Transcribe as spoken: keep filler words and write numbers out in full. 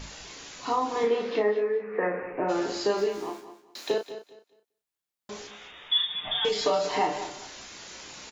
How many calories does a serving of tomato sauce have?